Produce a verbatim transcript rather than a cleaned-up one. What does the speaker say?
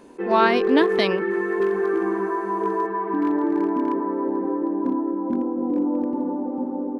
Why, nothing.